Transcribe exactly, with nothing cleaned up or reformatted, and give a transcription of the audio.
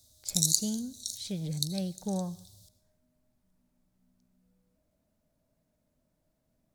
曾经是人类过。